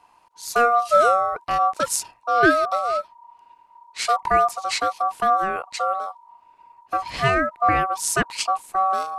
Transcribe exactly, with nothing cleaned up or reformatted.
So here in this area, she pointed to the chef and fellow Julie, who had my reception for me.